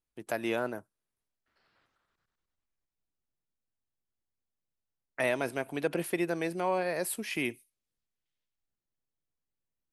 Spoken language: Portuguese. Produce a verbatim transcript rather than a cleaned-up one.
italiana. É, mas minha comida preferida mesmo é, é sushi.